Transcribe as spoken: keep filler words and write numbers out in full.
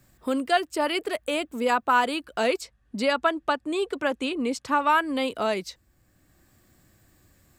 हुनकर चरित्र एक व्यापारीक अछि जे अपन पत्नीक प्रति निष्ठावान नहि अछि।